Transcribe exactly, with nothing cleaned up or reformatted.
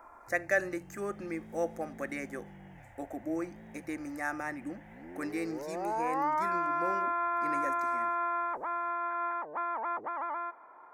caggal nde coodmi o pompoɗejo o ko ɓooyi ete mi ñamani ɗum ko nden jimi hen jilngu mawngu ina yalti hen